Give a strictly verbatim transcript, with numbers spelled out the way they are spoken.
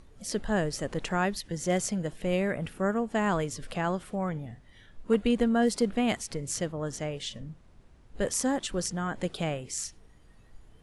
Suppose that the tribes possessing the fair and fertile valleys of California would be the most advanced in civilization. But such was not the case.